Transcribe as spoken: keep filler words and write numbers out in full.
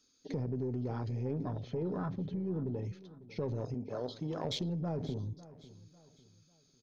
We hebben door de jaren heen al veel avonturen beleefd, zowel in België als in het buitenland.